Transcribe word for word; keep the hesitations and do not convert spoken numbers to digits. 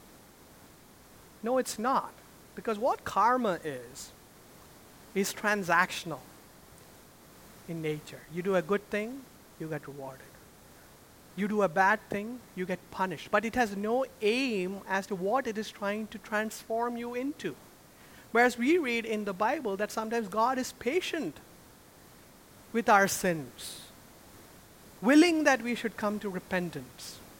No, it's not. Because what karma is, is transactional in nature. You do a good thing, you get rewarded. You do a bad thing, you get punished. But it has no aim as to what it is trying to transform you into. Whereas we read in the Bible that sometimes God is patient with our sins, willing that we should come to repentance.